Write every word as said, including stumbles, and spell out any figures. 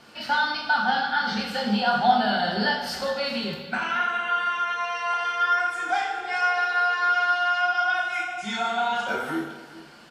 Ich kann nicht machen, anschließend hier vorne. Let's go, baby. Every